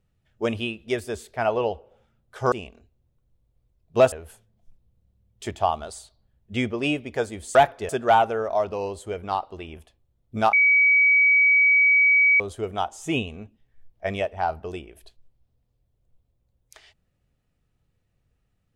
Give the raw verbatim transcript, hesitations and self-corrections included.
when he gives this kind of little cursing, blessed to Thomas. Do you believe because you've corrected? Rather are those who have not believed, not those who have not seen and yet have believed.